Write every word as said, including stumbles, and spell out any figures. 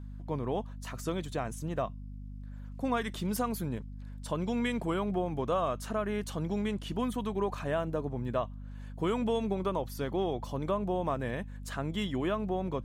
건으로 작성해주지 않습니다. 콩 아이디 김상수님, 전국민 고용보험보다 차라리 전국민 기본소득으로 가야 한다고 봅니다. 고용보험공단 없애고 건강보험 안에 장기 요양보험